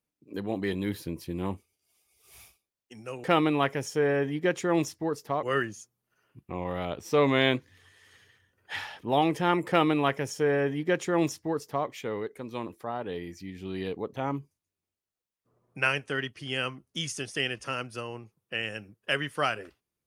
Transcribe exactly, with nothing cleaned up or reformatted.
it won't be a nuisance, you know. You know, coming, like I said, you got your own sports talk. Worries. All right. So, man, long time coming, like I said, you got your own sports talk show. It comes on on Fridays, usually at what time? nine thirty p.m. Eastern Standard Time Zone, and every Friday.